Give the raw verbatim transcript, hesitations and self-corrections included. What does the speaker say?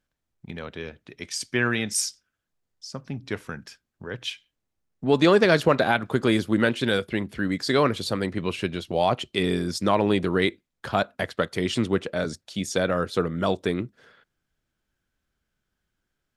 you know, to, to experience something different. Rich? Well, the only thing I just want to add quickly is we mentioned it I think three weeks ago, and it's just something people should just watch, is not only the rate cut expectations, which, as Keith said, are sort of melting